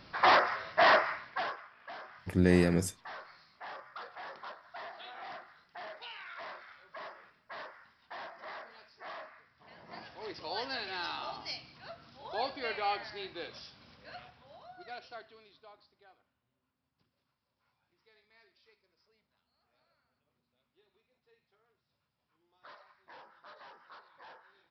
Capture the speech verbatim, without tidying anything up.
ليا مثلا. Oh, he's holding it now. Both your dogs need this. We got to start doing these dogs together. He's getting mad. He's shaking the sleeve now. Yeah, we can take turns.